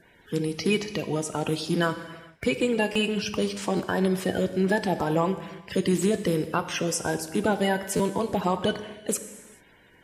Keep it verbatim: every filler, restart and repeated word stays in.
Souveränität der U S A durch China. Peking dagegen spricht von einem verirrten Wetterballon, kritisiert den Abschuss als Überreaktion und behauptet, es